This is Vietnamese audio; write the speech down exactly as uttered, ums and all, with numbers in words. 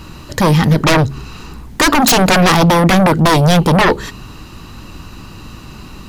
thời hạn hợp đồng. Các công trình còn lại đều đang được đẩy nhanh tiến độ.